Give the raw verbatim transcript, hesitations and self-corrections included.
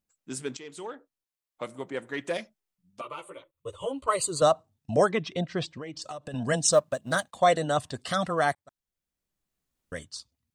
This has been James Orr. Hope you have a great day. Bye-bye for now. With home prices up, mortgage interest rates up, and rents up, but not quite enough to counteract rates.